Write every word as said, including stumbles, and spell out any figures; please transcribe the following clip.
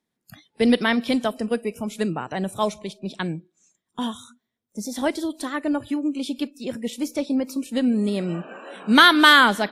Bin mit meinem Kind auf dem Rückweg vom Schwimmbad. Eine Frau spricht mich an. Ach, dass es heutzutage noch Jugendliche gibt, die ihre Geschwisterchen mit zum Schwimmen nehmen. Mama, sagt